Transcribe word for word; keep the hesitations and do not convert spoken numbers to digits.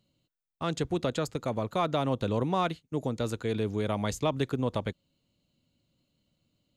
A început această cavalcadă a notelor mari, nu contează că elevul era mai slab decât nota pe